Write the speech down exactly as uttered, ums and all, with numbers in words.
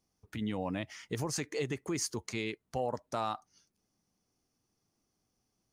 opinione, e forse ed è questo che porta